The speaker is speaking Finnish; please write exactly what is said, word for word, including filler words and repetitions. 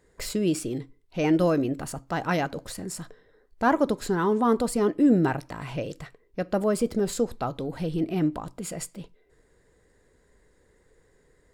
hyväksyisin heidän toimintansa tai ajatuksensa. Tarkoituksena on vaan tosiaan ymmärtää heitä, jotta voi sitten myös suhtautua heihin empaattisesti.